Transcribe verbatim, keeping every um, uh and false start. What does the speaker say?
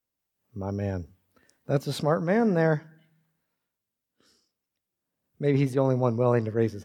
My man. That's a smart man there. Maybe he's the only one willing to raise his